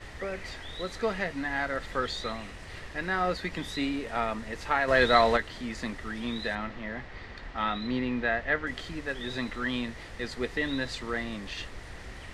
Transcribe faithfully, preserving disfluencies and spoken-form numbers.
But let's go ahead and add our first zone. And now, as we can see, um, it's highlighted all our keys in green down here, um, meaning that every key that is in green is within this range.